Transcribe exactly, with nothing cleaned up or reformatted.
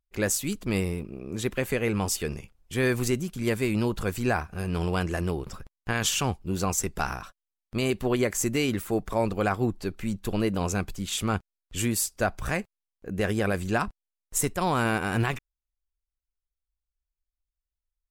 la suite, mais j'ai préféré le mentionner. Je vous ai dit qu'il y avait une autre villa, non loin de la nôtre. Un champ nous en sépare. Mais pour y accéder, il faut prendre la route, puis tourner dans un petit chemin. Juste après, derrière la villa, s'étend un, un